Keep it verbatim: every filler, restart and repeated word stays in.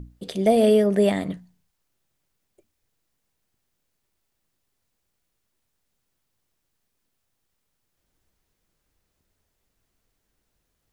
şekilde yayıldı yani.